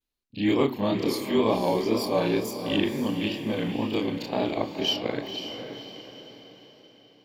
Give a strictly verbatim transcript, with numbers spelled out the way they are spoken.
Die Rückwand des Führerhauses war jetzt eben und nicht mehr im unteren Teil abgeschrägt.